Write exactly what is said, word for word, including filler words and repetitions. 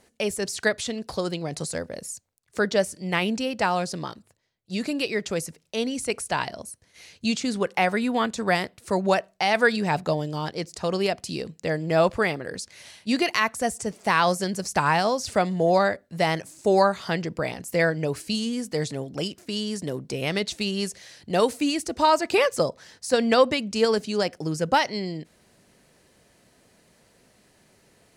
a subscription clothing rental service. For just ninety-eight dollars a month, you can get your choice of any six styles. You choose whatever you want to rent for whatever you have going on. It's totally up to you. There are no parameters. You get access to thousands of styles from more than four hundred brands. There are no fees. There's no late fees, no damage fees, no fees to pause or cancel. So no big deal if you like lose a button.